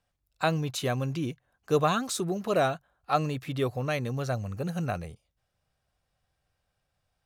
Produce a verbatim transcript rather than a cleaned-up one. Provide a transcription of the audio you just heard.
आं मिथियामोन दि गोबां सुबुंफोरा आंनि भिडिअ'खौ नायनो मोजां मोनगोन होन्नानै।